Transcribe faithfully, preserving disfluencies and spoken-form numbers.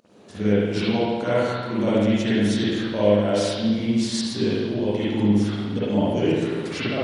w żłobkach próbach dziecięcych oraz miejsc u opiekunów domowych.